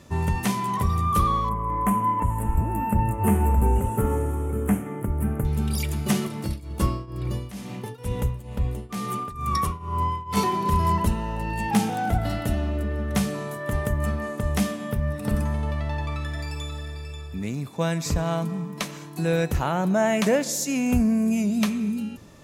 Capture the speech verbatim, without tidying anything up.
你换上了他买的新衣，